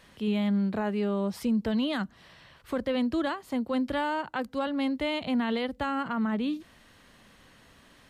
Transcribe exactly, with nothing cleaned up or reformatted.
aquí en Radio Sintonía. Fuerteventura se encuentra actualmente en alerta amarilla